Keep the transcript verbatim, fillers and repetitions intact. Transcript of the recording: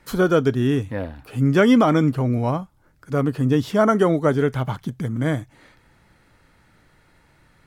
투자자들이 예. 굉장히 많은 경우와 그다음에 굉장히 희한한 경우까지를 다 봤기 때문에